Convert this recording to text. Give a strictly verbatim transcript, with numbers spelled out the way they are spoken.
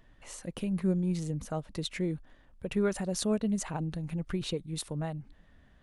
A king who amuses himself, it is true, but who has had a sword in his hand and can appreciate useful men.